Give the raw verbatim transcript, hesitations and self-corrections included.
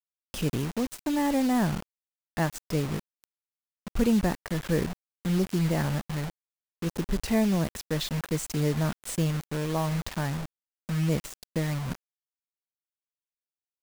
"Kitty, what's the matter now?" asked David, putting back her hood and looking down at her with the paternal expression Christie had not seen for a long time and missed very much.